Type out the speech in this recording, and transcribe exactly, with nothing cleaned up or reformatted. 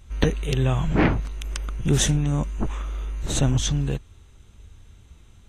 the alarm using your Samsung